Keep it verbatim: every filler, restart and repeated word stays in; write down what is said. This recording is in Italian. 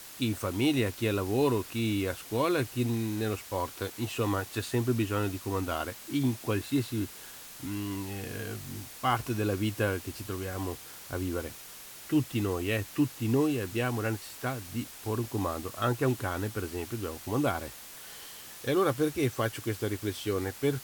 chi in famiglia, chi al lavoro, chi a scuola, chi nello sport. Insomma, c'è sempre bisogno di comandare in qualsiasi mh, parte della vita che ci troviamo a vivere. Tutti noi, eh, tutti noi abbiamo la necessità di porre un comando, anche a un cane per esempio dobbiamo comandare. E allora perché faccio questa riflessione? Per